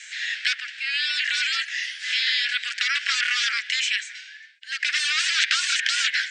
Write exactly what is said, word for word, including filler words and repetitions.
¿De por qué hay raro eh, reportarlo para Roda Noticias? Lo que me va a gustar es que